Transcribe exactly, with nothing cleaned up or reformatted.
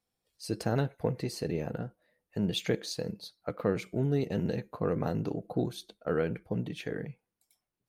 "Sitana ponticeriana" in the strict sense occurs only in the Coromandel Coast around Pondicherry.